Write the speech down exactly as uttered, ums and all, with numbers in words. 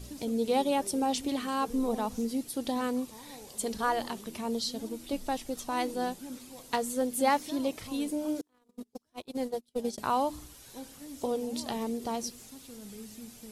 in Nigeria zum Beispiel haben oder auch im Südsudan, die Zentralafrikanische Republik beispielsweise. Also es sind sehr viele Krisen, Ukraine natürlich auch. Und ähm, da ist